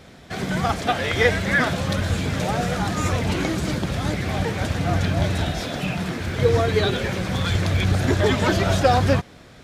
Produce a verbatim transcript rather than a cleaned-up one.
You want to get